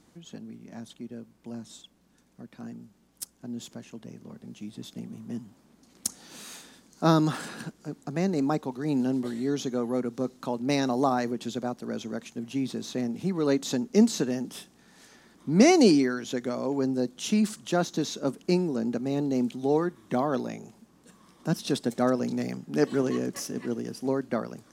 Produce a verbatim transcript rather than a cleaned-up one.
And we ask you to bless our time on this special day, Lord. In Jesus' name, amen. Um, a, a man named Michael Green a number of years ago wrote a book called Man Alive, which is about the resurrection of Jesus. And he relates an incident many years ago when the Chief Justice of England, a man named Lord Darling, that's just a darling name. It really is. It really is. Lord Darling.